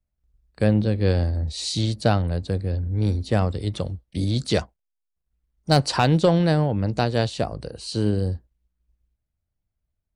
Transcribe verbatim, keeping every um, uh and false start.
跟这个西藏的这个密教的一种比较。那禅宗呢，我们大家晓得是